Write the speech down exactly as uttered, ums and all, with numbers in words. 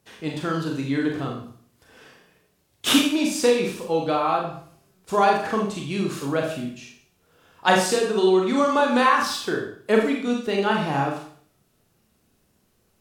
in terms of the year to come. Keep me safe, O God, for I've come to you for refuge. I said to the Lord, you are my master. Every good thing I have